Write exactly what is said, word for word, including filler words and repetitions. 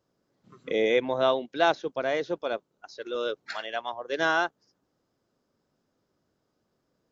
Eh, hemos dado un plazo para eso, para hacerlo de manera más ordenada.